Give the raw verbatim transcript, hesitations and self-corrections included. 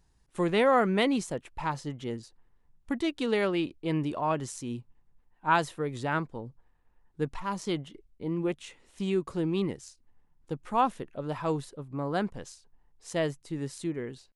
For there are many such passages, particularly in the Odyssey, as, for example, the passage in which Theoclymenus, the prophet of the house of Melampus, says to the suitors,